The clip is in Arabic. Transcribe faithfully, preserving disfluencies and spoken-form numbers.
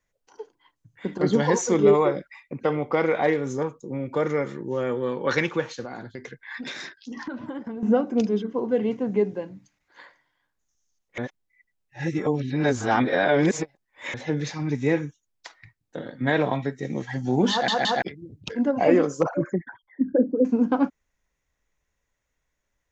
كنت كنت بشوف بحسه اوفر اللي ريتد. هو انت مكرر، ايوه بالظبط، ومكرر و... و... واغانيك وحشه بقى على فكره. بالظبط كنت بشوفه اوفر ريتد جدا. هادي اول الناس عم... أنا بالنسبه ما بتحبش عمرو دياب؟ طب ماله عمرو دياب؟ ما بحبهوش. انت ما ايوه بتحبش. بالظبط.